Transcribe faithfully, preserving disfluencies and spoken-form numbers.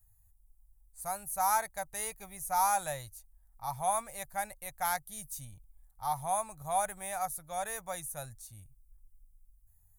संसार कतेक विशाल अछि आ हम एखन एकाकी छी, आ हम घरमे असगरे बैसल छी।